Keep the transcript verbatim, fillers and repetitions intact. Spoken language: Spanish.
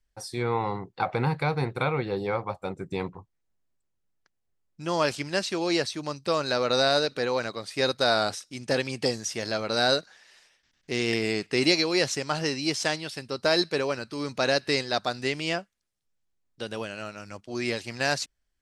gimnasio apenas acabas de entrar o ya llevas bastante tiempo. No, al gimnasio voy hace un montón, la verdad, pero bueno, con ciertas intermitencias, la verdad. Eh, te diría que voy hace más de diez años en total, pero bueno, tuve un parate en la pandemia, donde bueno, no, no, no pude ir al gimnasio.